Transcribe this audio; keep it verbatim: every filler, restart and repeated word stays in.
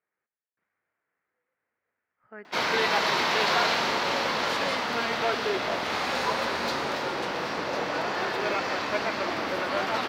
Хочу.